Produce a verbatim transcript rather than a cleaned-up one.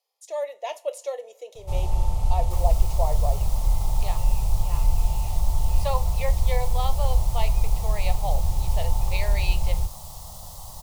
started, that's what started me thinking maybe I would like to try writing. Yeah, yeah. So your your love of like Victoria Holt, you said it's very different.